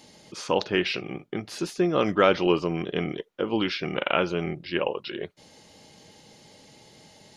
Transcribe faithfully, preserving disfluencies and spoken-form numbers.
Saltation, insisting on gradualism in evolution as in geology.